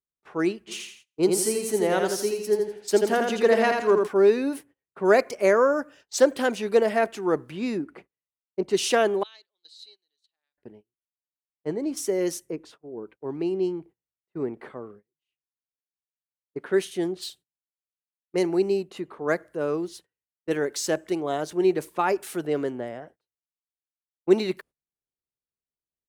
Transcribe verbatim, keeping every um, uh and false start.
preach in season, out of season. Sometimes you're going to have to reprove, correct error. Sometimes you're going to have to rebuke and to shine light on the sin that is happening. And then he says exhort, or meaning to encourage. The Christians, man, we need to correct those that are accepting lies. We need to fight for them in that. We need to